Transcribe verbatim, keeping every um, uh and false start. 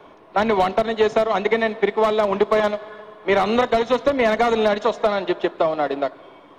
నన్ను ఒంటరిని చేశారు, అందుకే నేను పిరికి వాళ్ళ ఉండిపోయాను, మీరు అందరూ కలిసి వస్తే మీ వెనకాల నడిచి వస్తానని చెప్పి చెప్తా ఉన్నాడు ఇందాక.